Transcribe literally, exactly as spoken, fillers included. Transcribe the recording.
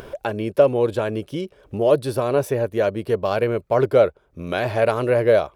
انیتا مورجانی کی معجزانہ صحت یابی کے بارے میں پڑھ کر میں حیران رہ گیا۔